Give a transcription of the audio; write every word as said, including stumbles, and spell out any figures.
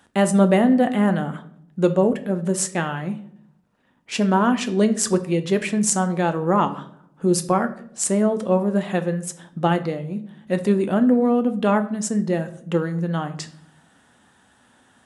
Asmabanda Anna, the boat of the sky. Shamash links with the Egyptian sun god Ra, whose bark sailed over the heavens by day and through the underworld of darkness and death during the night.